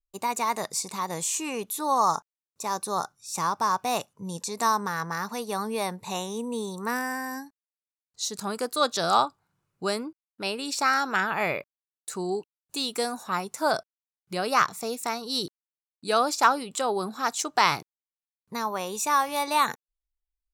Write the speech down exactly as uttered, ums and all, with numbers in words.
给大家的是他的续作，叫做小宝贝，你知道妈妈会永远陪你吗？是同一个作者哦，文梅丽莎马尔，图蒂根怀特，刘雅菲翻译，由小宇宙文化出版。那微笑月亮